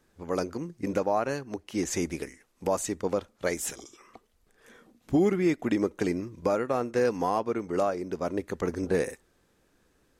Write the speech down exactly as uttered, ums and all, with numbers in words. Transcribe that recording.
வழங்கும் இந்த வார முக்கிய செய்திகள். வாசிப்பவர் ரைசல். பூர்வீக குடிமக்களின் வருடாந்த மாபெரும் விழா என்று வர்ணிக்கப்படுகின்ற